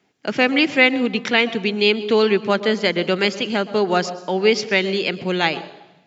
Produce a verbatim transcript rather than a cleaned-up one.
A family friend who declined to be named told reporters that the domestic helper was always friendly and polite.